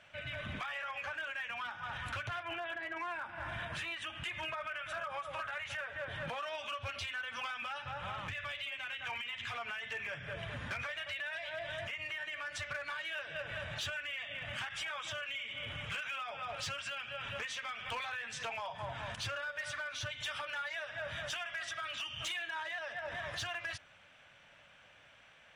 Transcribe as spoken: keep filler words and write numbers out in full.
बाहेराव ओंखारनो होनाय नङा, खोथा बुंनो होनाय नङा। जि जुक्ति बुंबाबो नोंसोर अस्त्रधारिसो, बर' उग्रपन्थी होननानै बुङा होमबा? बेबायदि होननानै डमिनेट खालामनानै दोनगोन। ओंखायनो दिनै इण्डियानि मानसिफ्रा नायो सोरनि खाथियाव, सोरनि लोगोआव, सोरजों बेसेबां टलारेन्स दङ, सोरहा बेसेबां सैज्य खालामनो हायो, सोर बेसेबां जुक्ति होनो हायो, सोर